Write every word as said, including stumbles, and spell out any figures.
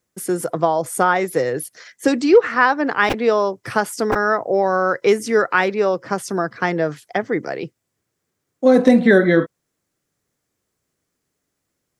of all sizes. So do you have an ideal customer, or is your ideal customer kind of everybody? Well, I think you're you're